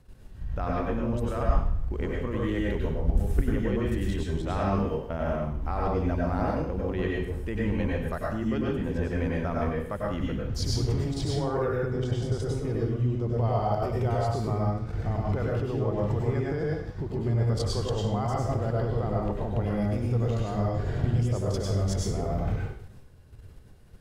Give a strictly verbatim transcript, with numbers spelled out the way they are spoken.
Damit demonstrar que o projeto oferece benefícios usando água de namar, o projeto tecnicamente factível, financeiramente também factível. Se você guarda desde ele ajuda para gasto per quilowatt corrente, porque mene das coisas mais atrativas para a companhia internacional que estabelece na cidade.